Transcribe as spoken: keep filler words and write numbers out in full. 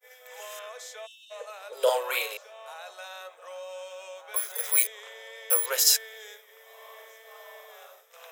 Not really. If we, the risk